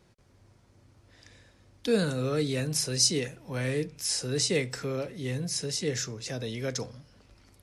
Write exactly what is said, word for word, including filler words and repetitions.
盾额岩瓷蟹为瓷蟹科岩瓷蟹属下的一个种。